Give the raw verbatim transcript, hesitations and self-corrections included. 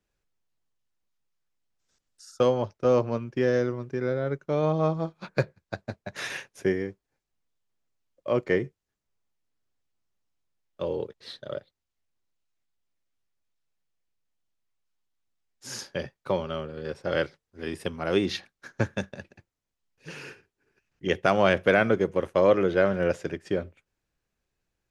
Somos todos Montiel, Montiel el arco. Sí, ok. Uy, a ver. Sí, ¿cómo no lo voy a saber? Le dicen maravilla. Y estamos esperando que por favor lo llamen a la selección.